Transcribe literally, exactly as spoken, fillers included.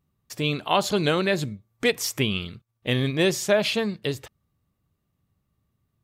also known as Bitstein, and in this session is